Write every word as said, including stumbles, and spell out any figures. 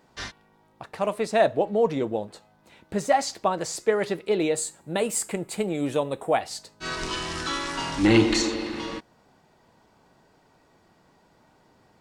I cut off his head. What more do you want? Possessed by the spirit of Ilias, Mace continues on the quest. Mace.